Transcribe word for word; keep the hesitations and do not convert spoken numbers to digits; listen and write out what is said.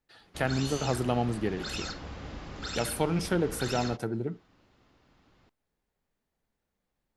Kendimizi hazırlamamız gerekiyor. Ya sorunu şöyle kısaca anlatabilirim.